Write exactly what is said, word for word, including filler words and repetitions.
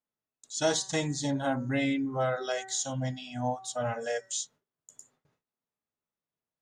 Such things in her brain were like so many oaths on her lips.